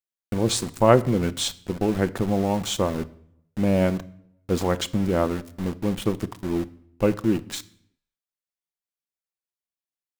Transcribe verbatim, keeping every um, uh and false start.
In less than five minutes, the boat had come alongside, manned, as Lexman gathered from a glimpse of the crew, by Greeks.